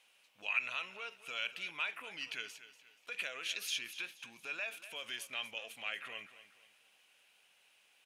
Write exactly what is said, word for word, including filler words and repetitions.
one hundred thirty micrometers. The carriage is shifted to the left for this number of micron.